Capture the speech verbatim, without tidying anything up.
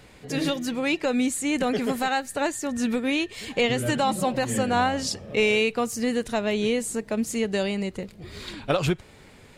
Toujours du bruit comme ici, donc il faut faire abstraction du bruit et rester dans son personnage et continuer de travailler comme si de rien n'était. Alors je vais